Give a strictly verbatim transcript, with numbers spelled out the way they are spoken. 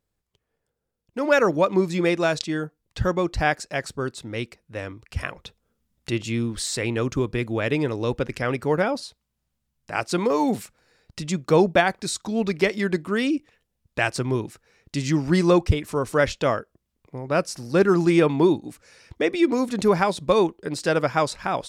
No matter what moves you made last year, TurboTax experts make them count. Did you say no to a big wedding and elope at the county courthouse? That's a move. Did you go back to school to get your degree? That's a move. Did you relocate for a fresh start? Well, that's literally a move. Maybe you moved into a houseboat instead of a house house.